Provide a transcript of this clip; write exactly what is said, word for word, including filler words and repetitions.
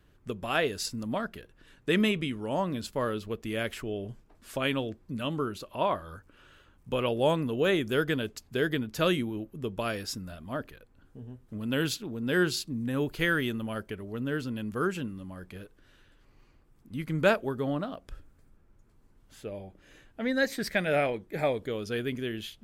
the bias in the market. They may be wrong as far as what the actual final numbers are, but along the way they're gonna they're gonna tell you the bias in that market. Mm-hmm. When there's when there's no carry in the market, or when there's an inversion in the market, you can bet we're going up. So, I mean, that's just kind of how how it goes. I think there's